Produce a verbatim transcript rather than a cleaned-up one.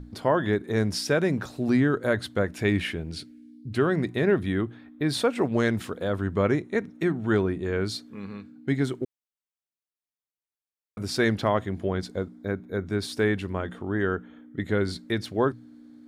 Target and setting clear expectations during the interview is such a win for everybody. It it really is. Mm-hmm. Because the same talking points at, at, at this stage of my career, because it's worked.